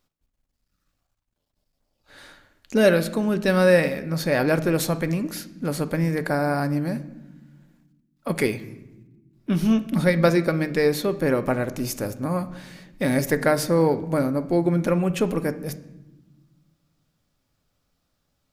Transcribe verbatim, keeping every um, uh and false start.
Claro, es como el tema de, no sé, hablarte de los openings, los openings de cada anime. Ok. Ujú, ok, básicamente eso, pero para artistas, ¿no? En este caso, bueno, no puedo comentar mucho porque es-